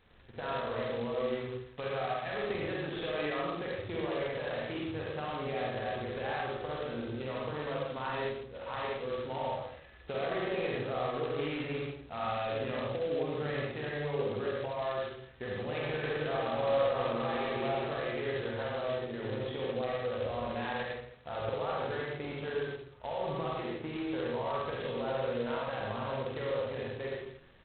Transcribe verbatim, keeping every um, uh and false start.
It's not right below you. But uh, everything just to show you, I'm six two, like I said, I keep just telling you guys that because the average person is, you know, pretty much my height or small. So everything is uh, real easy. Uh, you know, full wood grain steering wheel with grip bars. Your blinkers uh, are on the right and left right here. Your headlights and your windshield wiper is automatic. Uh, so a lot of great features. All the bucket seats are artificial leather. They're not that vinyl material that's going to fix